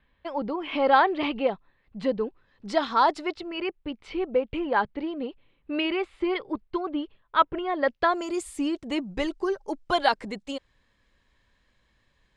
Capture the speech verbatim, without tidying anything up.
ਮੈਂ ਉਦੋਂ ਹੈਰਾਨ ਰਹਿ ਗਿਆ ਜਦੋਂ ਜਹਾਜ਼ ਵਿੱਚ ਮੇਰੇ ਪਿੱਛੇ ਬੈਠੇ ਯਾਤਰੀ ਨੇ ਮੇਰੇ ਸਿਰ ਉੱਤੋਂ ਦੀ ਆਪਣੀਆਂ ਲੱਤਾਂ ਮੇਰੀ ਸੀਟ ਦੇ ਬਿਲਕੁਲ ਉੱਪਰ ਰੱਖ ਦਿੱਤੀਆਂ।